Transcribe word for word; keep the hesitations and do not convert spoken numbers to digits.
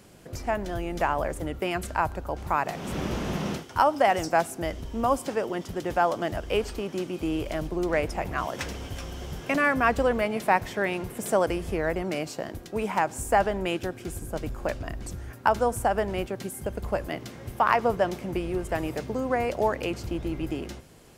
ten million dollars in advanced optical products. Of that investment, most of it went to the development of H D D V D and Blu-ray technology. In our modular manufacturing facility here at inmation, we have seven major pieces of equipment. Of those seven major pieces of equipment, five of them can be used on either Blu-ray or H D D V D.